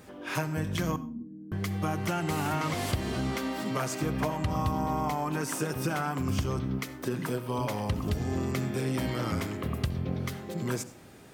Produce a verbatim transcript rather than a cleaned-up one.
همه جا بدنم بس که پامال ستم شد، دل واغونده من مثل